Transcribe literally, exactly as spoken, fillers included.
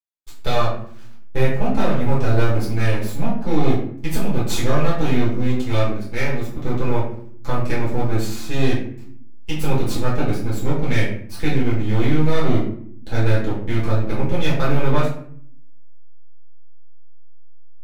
えー、今回の日本大会はですね、すごくいつもと違うなという雰囲気があるんですね。息子との関係もそうですし、いつもと違ってですね、すごくね、スケジュールに余裕がある大会という感じで、本当に羽を伸ばし